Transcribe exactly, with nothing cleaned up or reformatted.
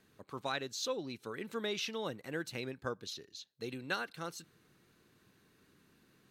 are provided solely for informational and entertainment purposes. They do not constitute